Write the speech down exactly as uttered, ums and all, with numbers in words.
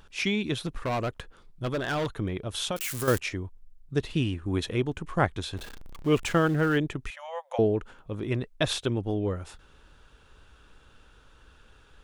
She is the product of an alchemy of such virtue that he who is able to practice it will turn her into pure gold of inestimable worth.